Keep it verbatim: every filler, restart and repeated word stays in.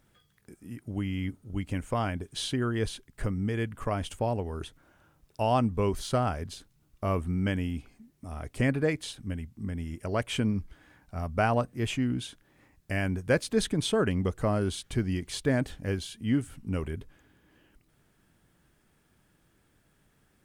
we we can find serious, committed Christ followers on both sides of many uh, candidates, many many election uh, ballot issues, and that's disconcerting because to the extent, as you've noted,